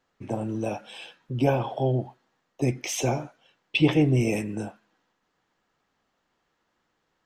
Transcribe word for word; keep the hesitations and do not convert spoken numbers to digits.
Dans la Garrotxa pyrénéenne.